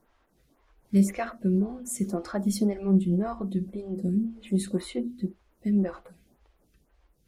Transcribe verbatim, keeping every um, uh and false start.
L'escarpement s'étend traditionnellement du nord de Blindon jusqu'au sud de Pemberton.